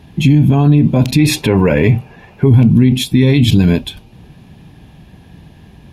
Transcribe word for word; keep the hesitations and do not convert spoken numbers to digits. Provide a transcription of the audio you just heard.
Giovanni Battista Re, who had reached the age limit.